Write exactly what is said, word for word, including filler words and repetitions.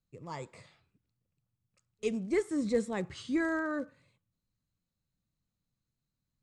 like, if this is just like pure